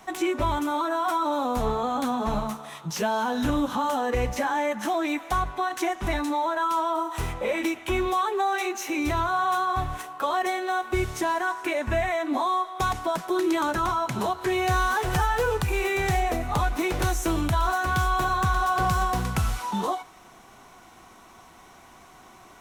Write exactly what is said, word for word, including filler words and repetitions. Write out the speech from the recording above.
জীবনର জালুহরে যায় ধোই পাপ যেতে মোর এড়িকি মন ইচ্ছা করে না বিচার কেবে মো পাপ পুণ্যর ମୋ ପ୍ରିୟା ଠାରୁ କିଏ ଅଧିକ ସୁନ୍ଦର।